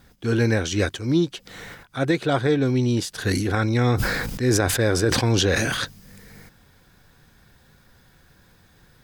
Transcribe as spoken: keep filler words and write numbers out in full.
de l'énergie atomique, a déclaré le ministre iranien des Affaires étrangères.